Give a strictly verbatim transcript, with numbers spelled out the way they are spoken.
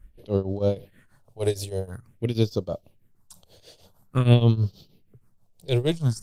or what? What is your what is this about? Um, it originally